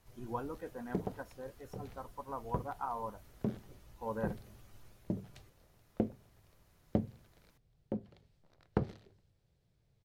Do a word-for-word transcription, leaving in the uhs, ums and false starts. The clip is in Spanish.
igual lo que tenemos que hacer es saltar por la borda ahora. Joder.